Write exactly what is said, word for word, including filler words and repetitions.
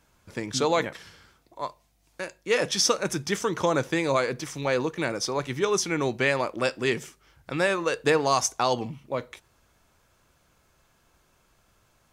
thing. So like, yeah, uh, yeah just it's a different kind of thing, like a different way of looking at it. So like, if you're listening to a band like Let Live, and their their last album, like